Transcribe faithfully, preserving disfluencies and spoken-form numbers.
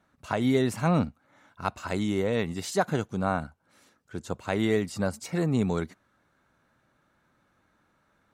바이엘상. 아, 바이엘. 이제 시작하셨구나. 그렇죠. 바이엘 지나서 체르니 뭐 이렇게.